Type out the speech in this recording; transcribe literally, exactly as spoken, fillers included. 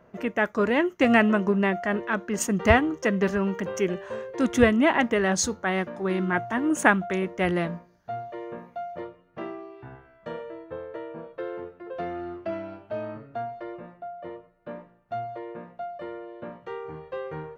Kita goreng dengan menggunakan api sedang cenderung kecil. Tujuannya adalah supaya kue matang sampai dalam.